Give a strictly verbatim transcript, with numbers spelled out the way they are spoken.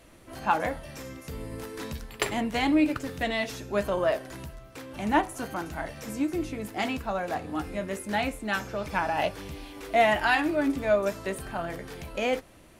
powder. And then we get to finish with a lip. And that's the fun part, because you can choose any color that you want. You have this nice natural cat eye. And I'm going to go with this color. It